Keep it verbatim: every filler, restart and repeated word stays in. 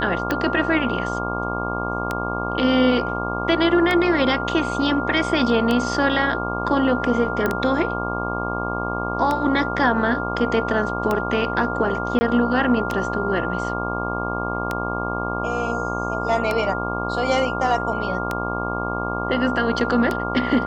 A ver, ¿tú qué preferirías? Eh, ¿tener una nevera que siempre se llene sola con lo que se te antoje? ¿O una cama que te transporte a cualquier lugar mientras tú duermes? Eh, la nevera. Soy adicta a la comida. ¿Te gusta mucho comer?